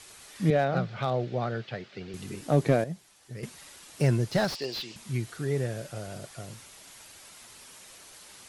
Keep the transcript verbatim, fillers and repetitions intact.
yeah. of how watertight they need to be. Okay. Right. And the test is you, you create a, a, a